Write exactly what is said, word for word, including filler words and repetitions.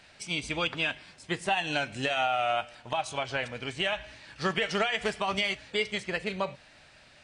Сегодня специально для вас, уважаемые друзья, Журбек Жураев исполняет песню из кинофильма